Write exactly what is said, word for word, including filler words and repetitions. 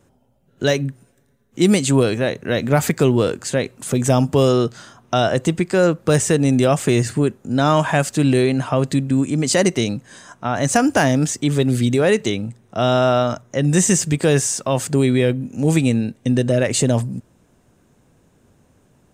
like image works, right? Right, graphical works, right? For example, uh, a typical person in the office would now have to learn how to do image editing, uh, and sometimes even video editing. Uh, and this is because of the way we are moving in in the direction of